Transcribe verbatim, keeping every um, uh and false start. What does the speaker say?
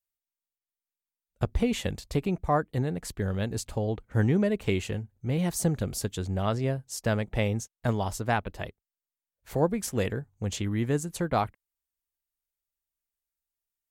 A patient taking part in an experiment is told her new medication may have symptoms such as nausea, stomach pains, and loss of appetite. Four weeks later, when she revisits her doctor,